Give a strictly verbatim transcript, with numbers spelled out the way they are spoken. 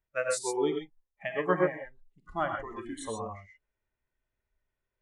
Then slowly, hand over hand, he climbed toward the fuselage.